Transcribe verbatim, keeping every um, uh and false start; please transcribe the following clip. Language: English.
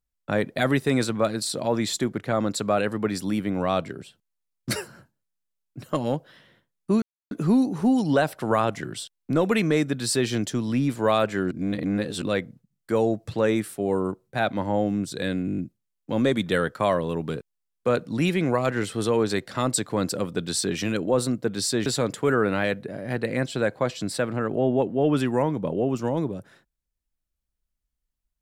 Right? Everything is about, it's all these stupid comments about everybody's leaving Rodgers. No. Who who who left Rodgers? Nobody made the decision to leave Rodgers and, and like go play for Pat Mahomes and, well, maybe Derek Carr a little bit. But leaving Rodgers was always a consequence of the decision. It wasn't the decision. Just on Twitter, and I had I had to answer that question seven hundred. Well, what what was he wrong about? What was wrong about?